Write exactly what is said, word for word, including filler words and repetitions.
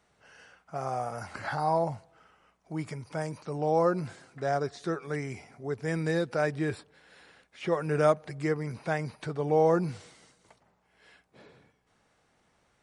uh, how we can thank the Lord. That is certainly within it. I just shortened it up to giving thanks to the Lord.